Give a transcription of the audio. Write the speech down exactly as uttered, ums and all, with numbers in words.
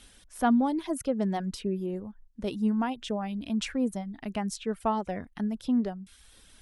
Someone has given them to you, that you might join in treason against your Father and the kingdom.